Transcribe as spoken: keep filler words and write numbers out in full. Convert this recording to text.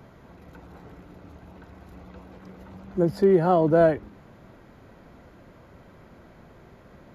Let's see how that